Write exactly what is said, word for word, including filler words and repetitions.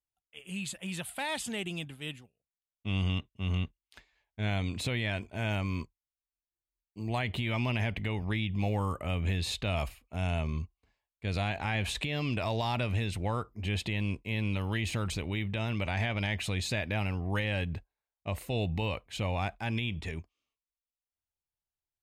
he's he's a fascinating individual. Mm-hmm. Mm-hmm. Um. So yeah. Um. Like you, I'm gonna have to go read more of his stuff. Um. Because I I've skimmed a lot of his work just in in the research that we've done, but I haven't actually sat down and read a full book. So I I need to.